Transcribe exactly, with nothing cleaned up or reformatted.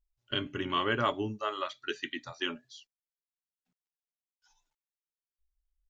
En primavera abundan las precipitaciones.